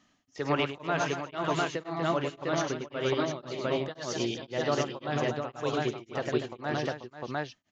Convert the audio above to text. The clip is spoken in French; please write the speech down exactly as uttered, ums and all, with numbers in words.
C'est bon, les fromages, les fromages, non, les fromages, je connais pas les noms, je connais pas les noms, il adore les fromages, il adore parfois il y a des tas de fromages, de fromages.